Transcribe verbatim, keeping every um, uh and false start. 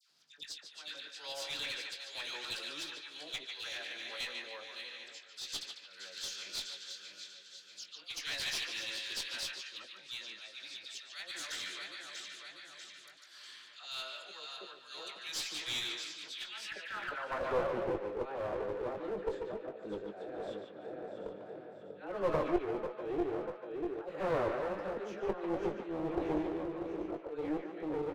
This is kind of for all feeling like kind of over the moon. People are having more and more transition into this message. Uh, or or producing you. I don't know about you, but I have a